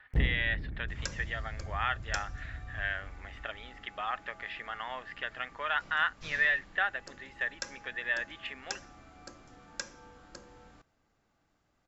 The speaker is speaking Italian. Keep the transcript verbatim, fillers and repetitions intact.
Sotto la definizione di avanguardia, eh, Stravinsky, Bartók, Szymanowski, altro ancora, ha in realtà dal punto di vista ritmico delle radici molto